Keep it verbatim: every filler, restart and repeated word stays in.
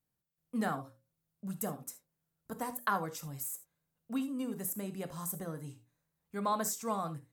No, we don't. But that's our choice. We knew this may be a possibility. Your mom is strong,